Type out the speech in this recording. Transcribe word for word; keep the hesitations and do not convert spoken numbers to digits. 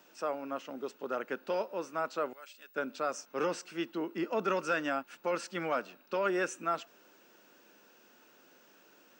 całą naszą gospodarkę. To oznacza właśnie ten czas rozkwitu i odrodzenia w Polskim Ładzie. To jest nasz